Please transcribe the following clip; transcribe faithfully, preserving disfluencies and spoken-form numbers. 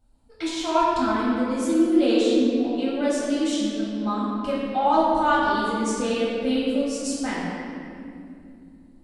A short time, the dissimulation or irresolution of Ma kept all parties in a state of painful suspense.